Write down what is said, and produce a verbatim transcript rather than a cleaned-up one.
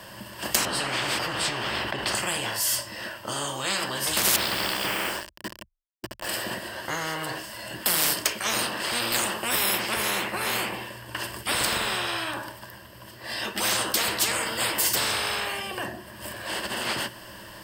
Could you betray us? Oh, where was it? Um... We'll get you next time!